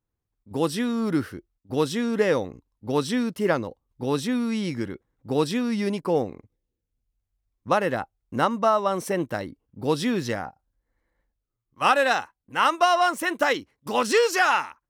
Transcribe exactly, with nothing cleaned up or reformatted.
ゴジュウウルフ、ゴジュウレオン、ゴジュウティラノ、ゴジュウイーグル、ゴジュウユニコーン。我らナンバーワン戦隊ゴジュウジャー。我らナンバーワン戦隊ゴジュウジャー。